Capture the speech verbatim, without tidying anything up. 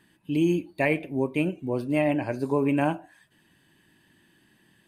Lee tight voting, Bosnia and Herzegovina